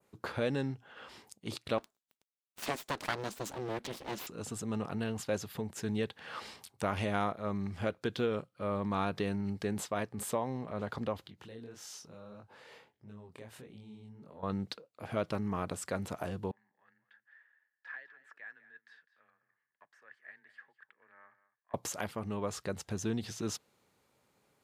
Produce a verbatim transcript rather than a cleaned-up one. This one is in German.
können. Ich glaube fest daran, dass das unmöglich ist, dass es immer nur annäherungsweise funktioniert. Daher ähm, hört bitte äh, mal den, den zweiten Song, äh, da kommt auf die Playlist äh, No Caffeine und hört dann mal das ganze Album. Und teilt uns gerne mit, äh, ob es euch ähnlich huckt oder ob es einfach nur was ganz Persönliches ist.